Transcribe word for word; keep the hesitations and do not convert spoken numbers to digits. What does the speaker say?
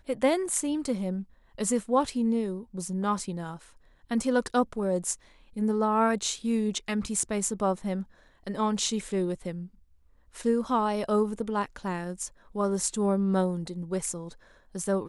It then seemed to him as if what he knew was not enough, and he looked upwards in the large, huge, empty space above him, and on she flew with him. Flew high over the black clouds, while the storm moaned and whistled, as though it